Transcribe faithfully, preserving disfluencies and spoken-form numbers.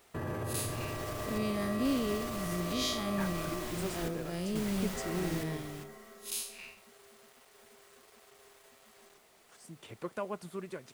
kumi na mbili zidisha nne arobaini na nane. 무슨 개벽다구 같은 소리지.